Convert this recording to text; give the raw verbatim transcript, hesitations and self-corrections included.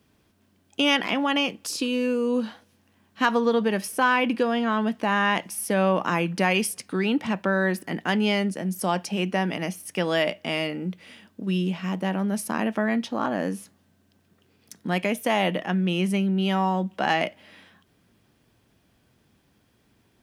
And I wanted to have a little bit of side going on with that. So I diced green peppers and onions and sauteed them in a skillet, and we had that on the side of our enchiladas. Like I said, amazing meal, but